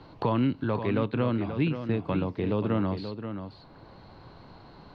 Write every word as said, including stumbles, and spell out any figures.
con lo que el otro nos dice, con lo que el otro nos